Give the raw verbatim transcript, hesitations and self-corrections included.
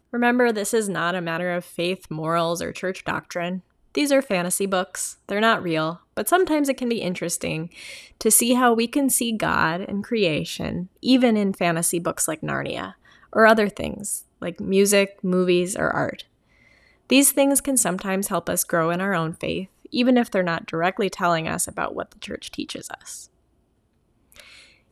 Remember, this is not a matter of faith, morals, or church doctrine. These are fantasy books. They're not real, but sometimes it can be interesting to see how we can see God and creation, even in fantasy books like Narnia, or other things like music, movies, or art. These things can sometimes help us grow in our own faith, even if they're not directly telling us about what the church teaches us.